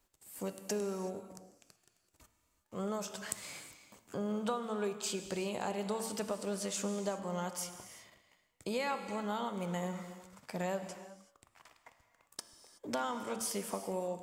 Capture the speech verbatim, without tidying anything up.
nu știu, domnului Cipri are două sute patruzeci și unu de abonați. E abonat la mine, cred. Da, am vrut să-i fac o